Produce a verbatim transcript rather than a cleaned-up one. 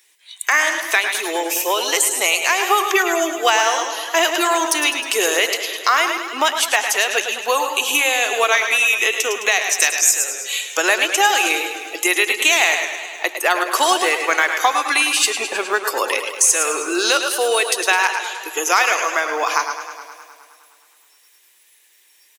And thank you all for listening. I hope you're all well. I hope you're all doing good. I'm much better, but you won't hear what I mean until next episode. But let me tell you, I did it again. I, I recorded when I probably shouldn't have recorded. So look forward to that, because I don't remember what happened.